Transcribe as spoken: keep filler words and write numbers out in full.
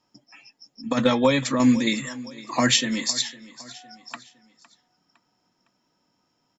but away from the alchemist.